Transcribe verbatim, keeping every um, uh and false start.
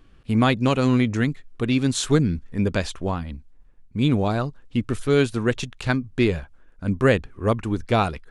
He might not only drink, but even swim in the best wine. Meanwhile, he prefers the wretched camp beer and bread rubbed with garlic